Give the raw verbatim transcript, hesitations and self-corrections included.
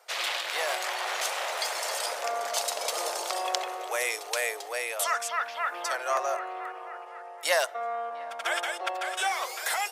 Yeah. Way, way, way up. Turn it all up. Yeah.